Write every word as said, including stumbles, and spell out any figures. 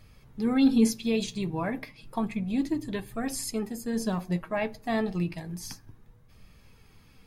During his PhD work, he contributed to the first synthesis of the cryptand ligands.